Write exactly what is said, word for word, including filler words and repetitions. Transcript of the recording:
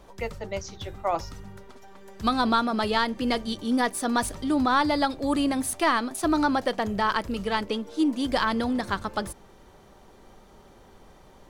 get the message across. Mga mamamayan pinag-iingat sa mas lumalalang uri ng scam sa mga matatanda at migranteng hindi gaanong nakakapag